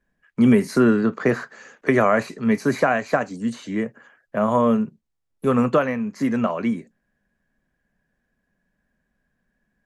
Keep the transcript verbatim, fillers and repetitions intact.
你每次陪陪小孩儿每次下下几局棋，然后又能锻炼自己的脑力。